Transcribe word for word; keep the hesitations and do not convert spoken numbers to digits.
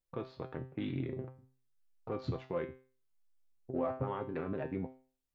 قصة، كان في قصة شوية، وأفلام عادل إمام القديمة